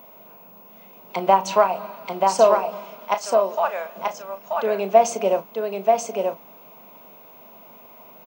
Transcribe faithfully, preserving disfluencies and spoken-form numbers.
And that's right. And that's so, right. As so, a reporter, as a reporter, doing investigative, doing investigative.